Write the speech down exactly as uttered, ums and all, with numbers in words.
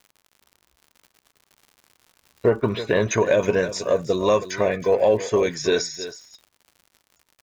Circumstantial evidence of the love triangle also exists.